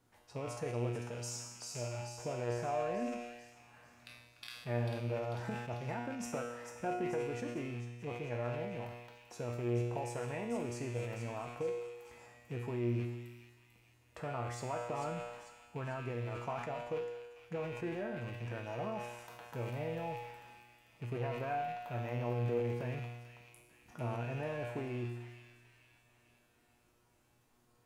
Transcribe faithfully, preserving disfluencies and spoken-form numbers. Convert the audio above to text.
So let's take a look at this. So plug our power in, and uh, nothing happens, but that's because we should be looking at our manual. So if we pulse our manual, we see the manual output. If we turn our select on, we're now getting our clock output going through there, and we can turn that off, go manual. If we have that, our manual didn't do anything. Uh, and then if we